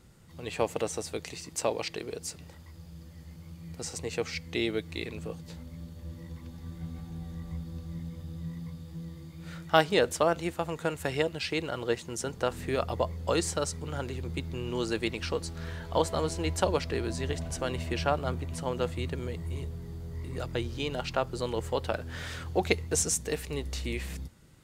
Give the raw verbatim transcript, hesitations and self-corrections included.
Und ich hoffe, dass das wirklich die Zauberstäbe jetzt sind. Dass das nicht auf Stäbe gehen wird. Ah, hier, Zweihand-Hiebwaffen können verheerende Schäden anrichten, sind dafür aber äußerst unhandlich und bieten nur sehr wenig Schutz. Ausnahme sind die Zauberstäbe. Sie richten zwar nicht viel Schaden an, bieten zwar dafür jede Menge, aber je nach Stab besondere Vorteile. Okay, es ist definitiv